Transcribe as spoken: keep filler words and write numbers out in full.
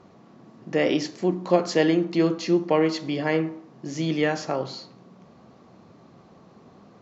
There IS Food Court Selling Teochew Porridge behind Zelia's House